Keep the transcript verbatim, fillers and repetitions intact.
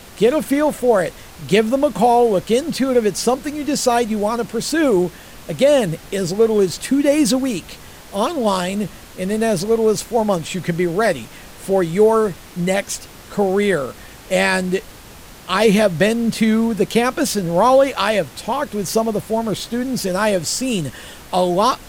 Get a feel for it. Give them a call. Look into it. If it's something you decide you want to pursue, again, as little as two days a week online, and in as little as four months, you can be ready for your next career. And I have been to the campus in Raleigh. I have talked with some of the former students, and I have seen a lot